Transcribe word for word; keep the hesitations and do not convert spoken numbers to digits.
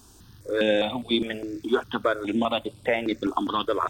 هو من يعتبر المرض الثاني بالأمراض العصبية